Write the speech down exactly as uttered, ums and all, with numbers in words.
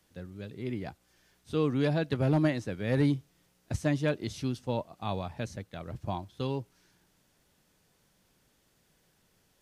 the rural area. So rural health development is a very essential issue for our health sector reform. So